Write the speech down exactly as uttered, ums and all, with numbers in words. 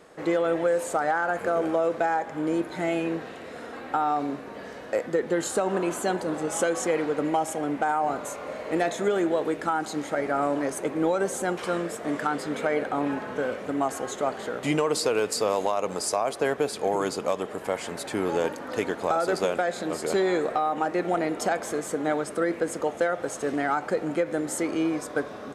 Dealing with sciatica, low back, knee pain. Um, th there's so many symptoms associated with a muscle imbalance, and that's really what we concentrate on, is ignore the symptoms and concentrate on the, the muscle structure. Do you notice that it's a lot of massage therapists, or is it other professions too that take your classes? Other professions okay. too. Um, I did one in Texas, and there was three physical therapists in there. I couldn't give them C Es, but